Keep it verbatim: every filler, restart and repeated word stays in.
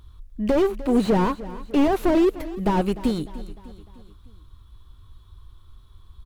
देवपूजा इयफळीत दाविती।